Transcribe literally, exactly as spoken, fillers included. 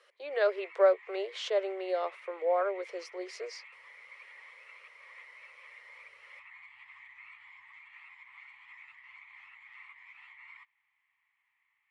You know he broke me, shutting me off from water with his leases.